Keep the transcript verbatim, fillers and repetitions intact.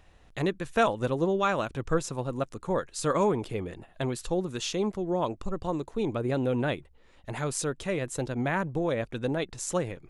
And it befell that a little while after Perceval had left the court, Sir Owain came in, and was told of the shameful wrong put upon the queen by the unknown knight, and how Sir Kay had sent a mad boy after the knight to slay him.